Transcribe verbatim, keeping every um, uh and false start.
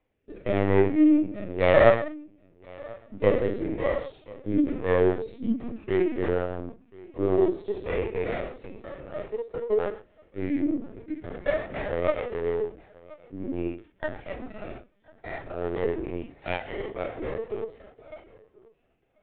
And yeah, that is yes, even though you can create your own rules to say, hey, I think I'm like this before, you become that narrative, you need a headline, or you need a